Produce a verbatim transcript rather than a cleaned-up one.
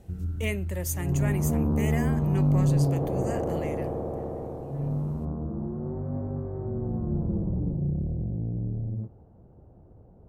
Entre Sant Joan i Sant Pere no poses batuda a l'era.